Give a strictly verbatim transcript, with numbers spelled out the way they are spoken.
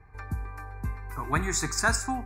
But when you're successful,